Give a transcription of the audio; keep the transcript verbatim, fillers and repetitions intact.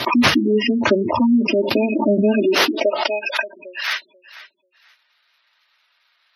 utilisant comme communicateur envers les supporters adverses.